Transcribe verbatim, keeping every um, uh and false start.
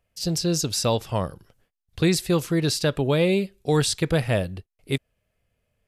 Instances of self-harm. Please feel free to step away or skip ahead